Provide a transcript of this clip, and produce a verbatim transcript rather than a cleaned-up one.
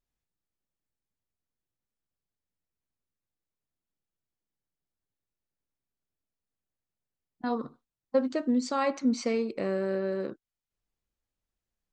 Ya, tabii tabii müsaitim şey,